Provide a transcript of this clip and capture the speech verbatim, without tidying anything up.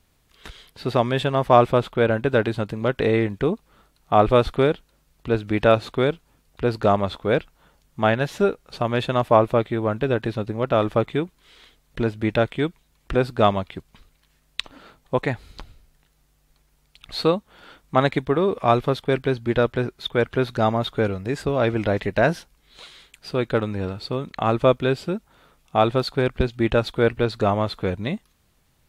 So summation of alpha square ante that is nothing but a into alpha square plus beta square plus gamma square minus uh, summation of alpha cube ante that is nothing but alpha cube plus beta cube plus gamma cube. Okay. So మనకి ఇప్పుడు alpha square plus beta plus square plus gamma square ఉంది. So I will write it as, so ఇక్కడ ఉంది కదా, so alpha plus alpha square plus beta square plus gamma స్క్వేర్ని